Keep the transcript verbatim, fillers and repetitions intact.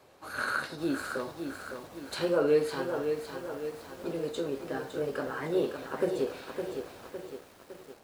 그게 있어. 자기가 왜 사나, 왜 사나, 왜 사나 이런 게 좀 있다. 그러니까 많이 아버지, 아버지, 아버지.